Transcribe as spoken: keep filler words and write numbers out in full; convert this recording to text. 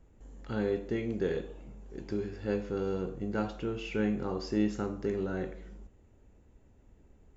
I think that to have a industrial strength I would say something like